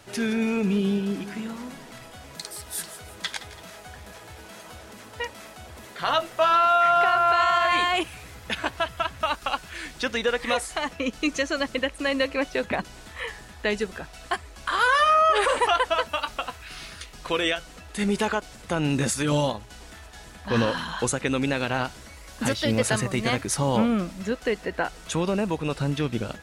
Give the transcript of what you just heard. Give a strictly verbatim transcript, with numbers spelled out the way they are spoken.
トゥーミーいくよ。乾杯。乾杯。ちょっといただきます。はい。じゃあその間つないでおきましょうか。大丈夫か。ああこれやってみたかったんですよ。このお酒飲みながら配信をさせていただく。そう、うん、ずっと言ってた。ちょうどね僕の誕生日が